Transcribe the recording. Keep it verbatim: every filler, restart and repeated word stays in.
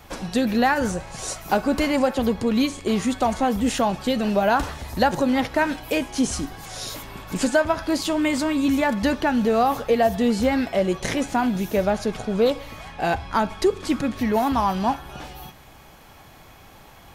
de glace à côté des voitures de police et juste en face du chantier. Donc voilà, la première cam est ici. Il faut savoir que sur maison il y a deux cams dehors et la deuxième elle est très simple vu qu'elle va se trouver euh, un tout petit peu plus loin normalement.